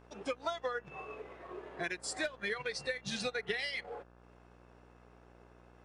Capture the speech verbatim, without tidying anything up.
delivered, and it's still in the early stages of the game.